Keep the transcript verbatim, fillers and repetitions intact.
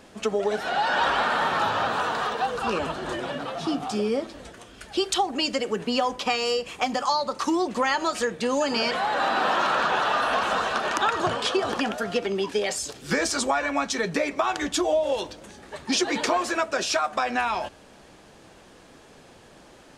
comfortable with? Yeah, he did. He told me that it would be okay and that all the cool grandmas are doing it. I'm gonna kill him for giving me this. This is why I didn't want you to date. Mom, you're too old. You should be closing up the shop by now.